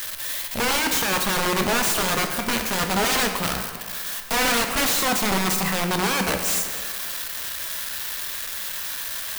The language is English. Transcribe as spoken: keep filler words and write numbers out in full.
answer, I told me the ghostwriter could be Clever Meadowcroft. And I questioned him as to how he knew this.